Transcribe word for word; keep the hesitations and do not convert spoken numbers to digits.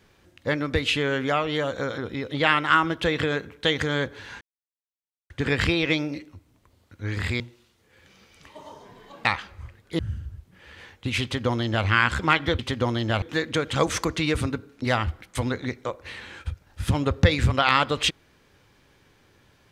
En een beetje ja, ja, ja en amen tegen, tegen de regering. regering. Ja, die zitten dan in Den Haag. Maar die zitten dan in de, de, de, het hoofdkwartier van de, ja, van de, van de P van de A. Dat